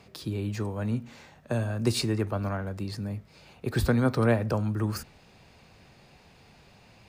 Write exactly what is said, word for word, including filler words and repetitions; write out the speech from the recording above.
chi è i giovani, eh, decide di abbandonare la Disney. E questo animatore è Don Bluth.